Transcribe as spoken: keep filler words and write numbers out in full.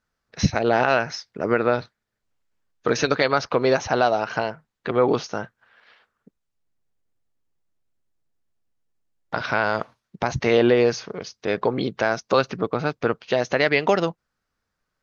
Saladas, la verdad. Porque siento que hay más comida salada, ajá, que me gusta. Ajá, pasteles, este, gomitas, todo este tipo de cosas, pero pues ya estaría bien gordo.